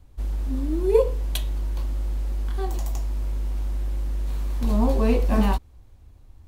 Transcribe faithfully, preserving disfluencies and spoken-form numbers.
Well, wait. Uh, yeah.